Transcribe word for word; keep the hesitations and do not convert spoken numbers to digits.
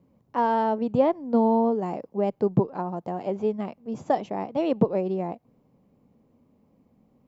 uh we didn't know like where to book our hotel as in like we search right then we book already right